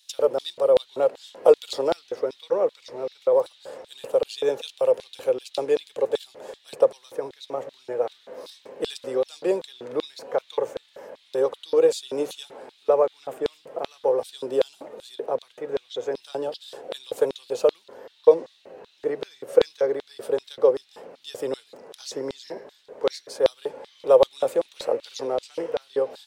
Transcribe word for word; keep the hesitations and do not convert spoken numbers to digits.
también para vacunar al personal de su entorno, al personal que trabaja en estas residencias, para protegerles también y que protejan a esta población que es más vulnerable. Y les digo también que el lunes catorce de octubre se inicia la vacunación a la población diana, es decir, a partir de los sesenta años en los centros de salud, con gripe frente a gripe y frente a COVID diecinueve. Asimismo, pues se abre la vacunación pues, al personal sanitario,